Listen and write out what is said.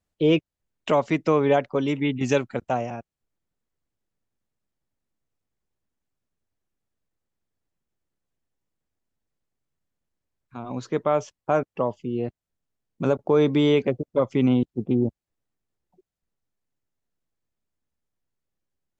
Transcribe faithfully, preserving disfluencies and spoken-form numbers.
एक ट्रॉफी तो विराट कोहली भी डिजर्व करता है यार। हाँ, उसके पास हर ट्रॉफी है। मतलब कोई भी एक ऐसी ट्रॉफी नहीं जीती है।